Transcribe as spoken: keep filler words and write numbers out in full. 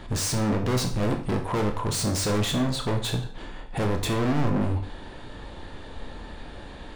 The sun will dissipate your cortical sensations which had hitherto annoyed me.